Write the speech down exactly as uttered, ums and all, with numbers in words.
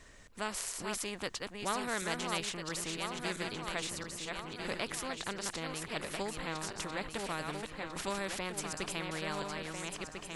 Thus, we see that while her imagination received vivid impressions, her excellent understanding had full power to rectify them before her fancies became reality.